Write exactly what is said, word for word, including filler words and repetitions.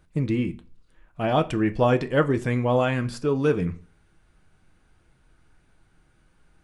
Indeed, I ought to reply to everything while I am still living.